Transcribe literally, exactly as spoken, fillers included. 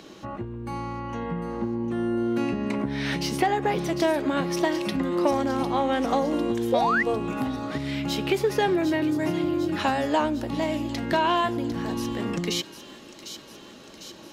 She celebrates the dirt marks left in the corner of an old phone booth. She kisses them, remembering her long but late gardening husband. 'Cause she